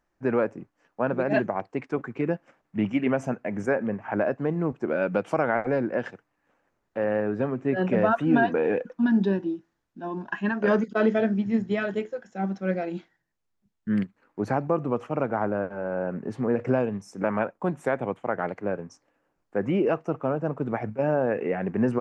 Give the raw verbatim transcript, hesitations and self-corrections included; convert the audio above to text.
دلوقتي وانا بجد. بقلب على التيك توك كده، بيجي لي مثلا اجزاء من حلقات منه بتبقى بتفرج عليها للاخر. آه وزي ما قلت ده لك، ده آه، بعمل في معاك آه، توم اند جيري، لو احيانا بيقعد يطلع لي فعلا فيديوز دي على تيك توك الصراحه بتفرج عليه. مم. وساعات برضو بتفرج على آه، اسمه ايه ده، كلارنس. لما كنت ساعتها بتفرج على كلارنس، فدي اكتر قناه انا كنت بحبها يعني بالنسبه